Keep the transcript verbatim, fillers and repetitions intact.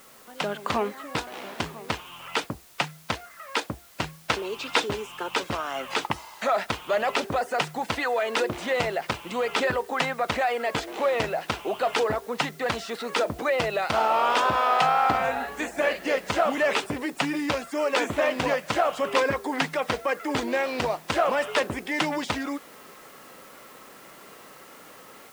dot com. Major Keys got the vibe. Ha, vanakupasa skufiwa ndio jela. Ndiwe kelo kuliva kai na chikwela. Ukapola kunchitwe ni shusu za bwela. Ah, this ain't get job. With activity yon sola. This ain't get job. Shotola kumika fe patu nangwa. Master zigiru ushiru.